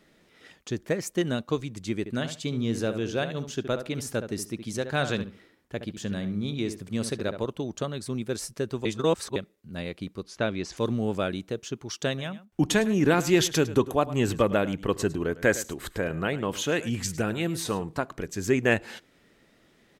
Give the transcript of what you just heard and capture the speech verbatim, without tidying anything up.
Czy testy na COVID dziewiętnaście nie zawyżają przypadkiem statystyki zakażeń? Taki przynajmniej jest wniosek raportu uczonych z Uniwersytetu Wojciechowskiego. Na jakiej podstawie sformułowali te przypuszczenia? Uczeni raz jeszcze dokładnie zbadali procedurę testów. Te najnowsze, ich zdaniem, są tak precyzyjne,